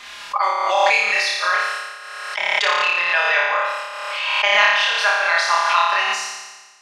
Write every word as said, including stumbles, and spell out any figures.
are walking this earth and don't even know their worth. And that shows up in our self-confidence.